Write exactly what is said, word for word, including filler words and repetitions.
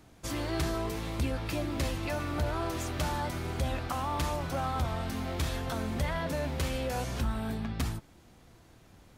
You can make your moves, but they're all wrong. I'll never be your pawn.